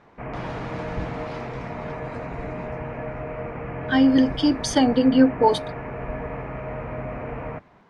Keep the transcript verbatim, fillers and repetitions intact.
I will keep sending you post